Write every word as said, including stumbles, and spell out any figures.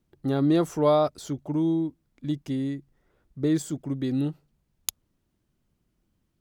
Nyam fua sukulu like bei sukulu benu.